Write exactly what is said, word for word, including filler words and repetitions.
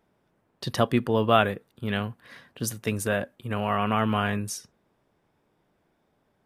to tell people about it, you know, just the things that, you know, are on our minds.